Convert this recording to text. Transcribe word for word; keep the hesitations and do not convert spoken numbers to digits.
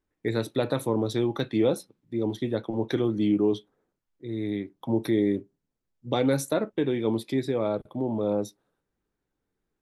Esas plataformas educativas, digamos que ya como que los libros eh, como que van a estar, pero digamos que se va a dar como más,